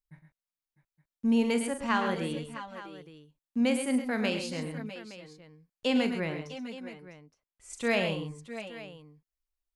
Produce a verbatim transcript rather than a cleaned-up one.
municipality, misinformation, immigrant, strain,